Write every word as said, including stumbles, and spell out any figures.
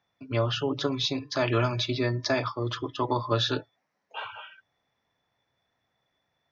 描述郑信在流浪期间在何处做过何事。